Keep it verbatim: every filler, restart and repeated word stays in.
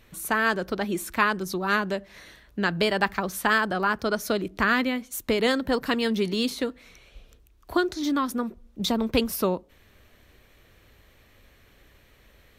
toda arriscada, zoada, na beira da calçada, lá toda solitária, esperando pelo caminhão de lixo. Quantos de nós não, já não pensou?